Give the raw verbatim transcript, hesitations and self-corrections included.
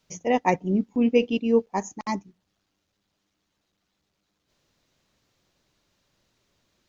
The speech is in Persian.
گنگستر قدیمی پول بگیری و پس ندی